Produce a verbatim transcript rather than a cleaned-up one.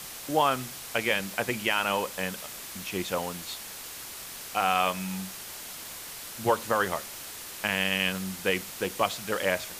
one, again, I think Yano and Chase Owens um, worked very hard. And they, they busted their ass for